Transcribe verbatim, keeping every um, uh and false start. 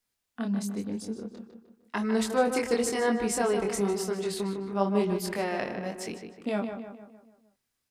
A nestydím se za to. A množstvo věcí, které si nám písali, tak si myslím, že jsou velmi lidské věci. Jo.